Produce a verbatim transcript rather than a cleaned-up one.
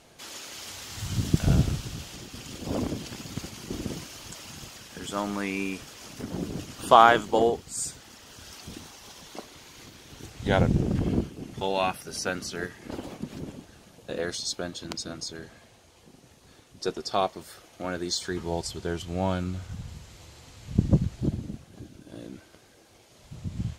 Uh, there's only five bolts. You gotta pull off the sensor, the air suspension sensor. It's at the top of one of these three bolts, but there's one, and